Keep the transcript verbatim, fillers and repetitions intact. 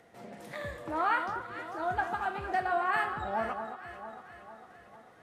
No? Nauna pa kaming dalawa.